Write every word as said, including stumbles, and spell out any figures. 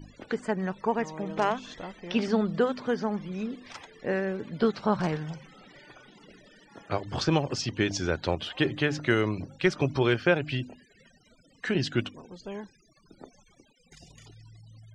que ça ne leur correspond pas, qu'ils ont d'autres envies, euh, d'autres rêves. Alors, pour s'émanciper de ces attentes, qu'est-ce que, qu'est-ce qu'on pourrait faire et puis que risque-t-on ?